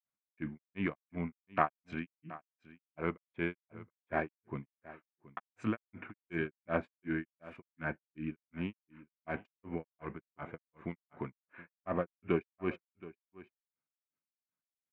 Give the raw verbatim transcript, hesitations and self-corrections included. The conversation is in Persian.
چگونه یادمون قدری برای بچه تهیه کنیم. اصلا توی دستیاری سنتی ایرانی بچه واقعا به طرف خون کنیم. توجه داشته باشیم